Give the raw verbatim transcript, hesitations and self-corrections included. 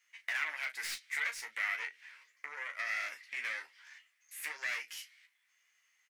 and I don't have to stress about it or, uh, you know, feel like